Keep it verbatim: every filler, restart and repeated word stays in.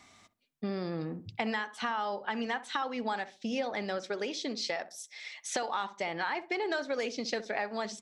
Mm. And that's how, I mean, that's how we want to feel in those relationships so often. I've been in those relationships where everyone's just